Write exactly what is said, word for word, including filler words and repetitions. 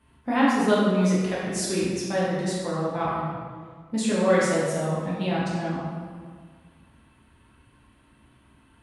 Perhaps his love of music kept it sweet in spite of the discord all about him. Mister Lorry said so, and he ought to know.